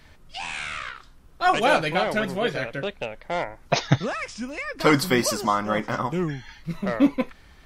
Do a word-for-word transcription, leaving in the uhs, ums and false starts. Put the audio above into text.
Oh, wow, they got Toad's voice actor. Picnic, huh? Well, actually, Toad's face is mine right now.